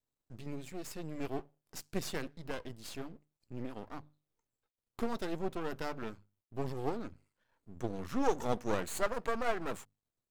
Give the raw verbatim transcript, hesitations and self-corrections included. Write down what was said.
Binous U S A numéro spécial I D A édition numéro un. Comment allez-vous autour de la table? Bonjour Ron. Bonjour Grand Poil, ça va pas mal ma foi.